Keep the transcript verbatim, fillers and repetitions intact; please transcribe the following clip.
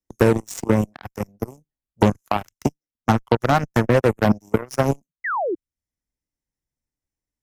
superis siajn atendojn, bonfarti, malkovrante vere grandiozajn